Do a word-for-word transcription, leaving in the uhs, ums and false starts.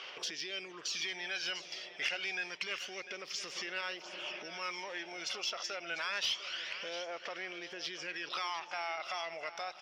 اكسجين، والاكسجين ينجم يخلينا نتلافوا التنفس الصناعي وما يوصلوش اقسام الانعاش. اضطرينا لتجهيز هذه القاعه قاعه مغطاه.